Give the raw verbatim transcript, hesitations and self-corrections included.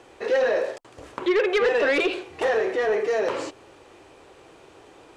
Get it. You're gonna give get it three? Get it, get it, get it.